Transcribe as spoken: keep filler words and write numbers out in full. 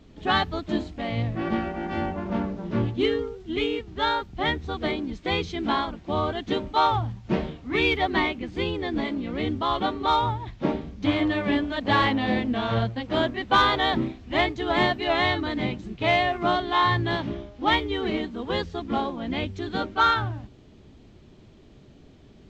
trifle to spare. You leave the Pennsylvania station about a quarter to four. Read a magazine and then you're in Baltimore. Dinner in the diner, nothing could be finer than to have your ham and eggs in Carolina. When you hear the whistle blow and eight to the bar,